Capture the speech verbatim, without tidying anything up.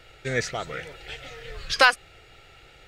Слабые. Что